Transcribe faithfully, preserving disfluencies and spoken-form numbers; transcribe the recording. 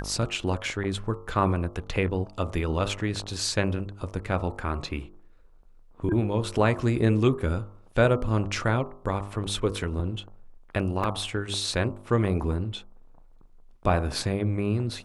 Such luxuries were common at the table of the illustrious descendant of the Cavalcanti, who most likely in Lucca fed upon trout brought from Switzerland and lobsters sent from England. By the same means